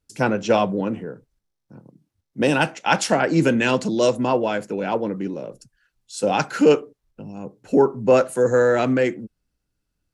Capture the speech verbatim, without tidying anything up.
kind of job one here. Um, man, I, I try even now to love my wife the way I want to be loved. So I cook uh, pork butt for her. I make